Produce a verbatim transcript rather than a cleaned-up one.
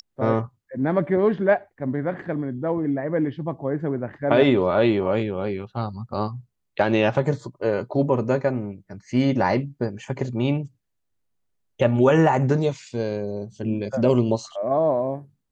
ف... اه. انما كيروش لا، كان بيدخل من الدوري اللعيبه اللي يشوفها كويسه بيدخلها. ايوه ايوه ايوه ايوه فاهمك اه. يعني فاكر في آه، كوبر ده كان كان في لعيب مش فاكر مين، كان مولع الدنيا في في ال- في الدوري المصري. اه اه